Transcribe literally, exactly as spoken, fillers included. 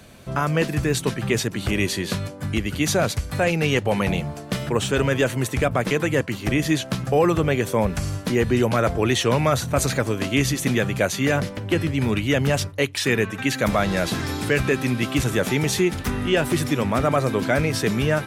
Αμέτρητες τοπικές επιχειρήσεις. Η δική σας θα είναι η επόμενη. Προσφέρουμε διαφημιστικά πακέτα για επιχειρήσεις όλων των μεγεθών. Η εμπειρή ομάδα πωλήσεών μας θα σας καθοδηγήσει στην διαδικασία και τη δημιουργία μιας εξαιρετικής καμπάνιας. Φέρτε την δική σας διαφήμιση ή αφήστε την ομάδα μας να το κάνει σε μία